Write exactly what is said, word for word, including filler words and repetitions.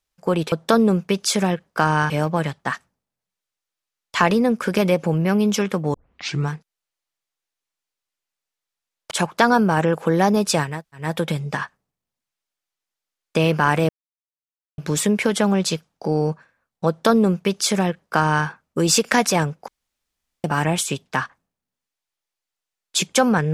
꼴이 어떤 눈빛을 할까 되어버렸다. 다리는 그게 내 본명인 줄도 모르지만 적당한 말을 골라내지 않아도 된다. 내 말에 무슨 표정을 짓고 어떤 눈빛을 할까 의식하지 않고 말할 수 있다. 직접 만나